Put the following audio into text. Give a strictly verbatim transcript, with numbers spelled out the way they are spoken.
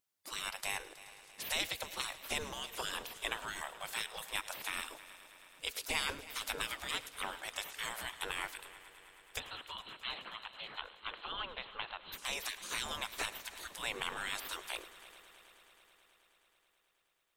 Plot again. Stay if you can play ten more times in a row without looking at the scale. If you can, take another break and repeat this over and over. This is called spaced repetition, and following this method stays how long it takes to properly memorize something.